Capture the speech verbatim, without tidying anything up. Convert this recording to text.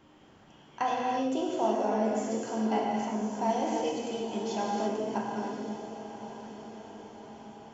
I am waiting for Laurance to come back from Fire Safety and Shelter Department